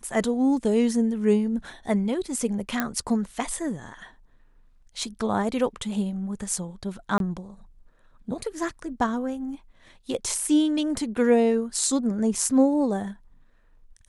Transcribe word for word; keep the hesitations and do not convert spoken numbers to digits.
said all those in the room, and noticing the Count's confessor there, she glided up to him with a sort of amble, not exactly bowing, yet seeming to grow suddenly smaller,